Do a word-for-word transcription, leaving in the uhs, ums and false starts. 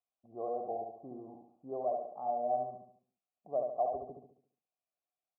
you're able to feel like I am like helping to